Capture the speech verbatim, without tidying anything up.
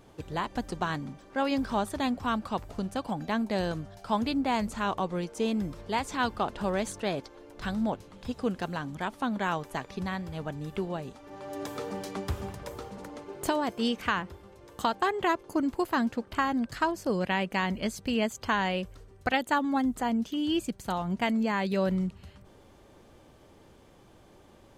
และปัจจุบันเรายังขอแสดงความขอบคุณเจ้าของดั้งเดิมของดินแดนชาวออบอริจินและชาวเกาะ Torres Strait ทั้งหมดที่คุณกำลังรับฟังเราจากที่นั่นในวันนี้ด้วยสวัสดีค่ะขอต้อนรับคุณผู้ฟังทุกท่านเข้าสู่รายการ เอส บี เอส ไทยประจำวันจันทร์ที่ยี่สิบสองกันยายน